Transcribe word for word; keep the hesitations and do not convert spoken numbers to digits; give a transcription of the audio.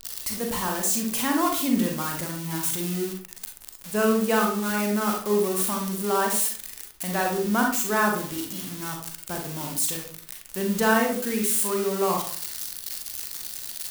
to the palace. You cannot hinder my going after you. Though young, I am not over fond of life, and I would much rather be eaten up by the monster than die of grief for your loss.